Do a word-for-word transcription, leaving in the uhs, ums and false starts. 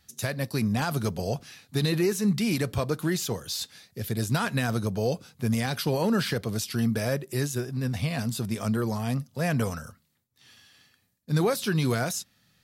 technically navigable, then it is indeed a public resource. If it is not navigable, then the actual ownership of a stream bed is in the hands of the underlying landowner. In the western U S,